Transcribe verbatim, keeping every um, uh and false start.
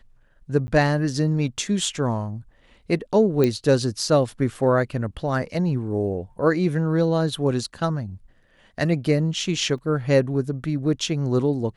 The bad is in me too strong. It always does itself before I can apply any rule or even realize what is coming. And again she shook her head with a bewitching little look